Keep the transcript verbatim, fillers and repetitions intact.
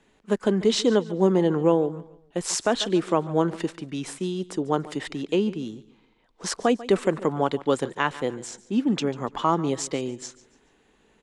The condition of women in Rome, especially from one fifty B C to one fifty A D, was quite different from what it was in Athens, even during her palmiest days.